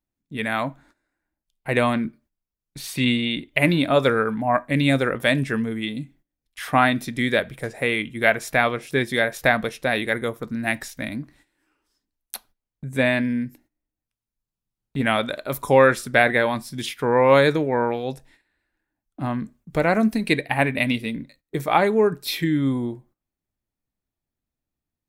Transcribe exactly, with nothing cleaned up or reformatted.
You know, I don't see any other Mar- any other Avenger movie trying to do that because, hey, you got to establish this, you got to establish that, you got to go for the next thing. Then, you know, of course, the bad guy wants to destroy the world. Um, but I don't think it added anything. If I were to